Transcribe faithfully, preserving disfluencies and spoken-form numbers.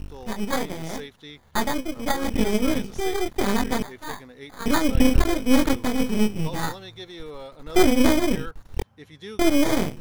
safety. Uh, safety. They've taken eight minutes. Also, let me give you uh, another tip here. If you do